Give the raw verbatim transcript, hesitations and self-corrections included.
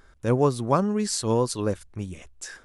There was one resource left me yet.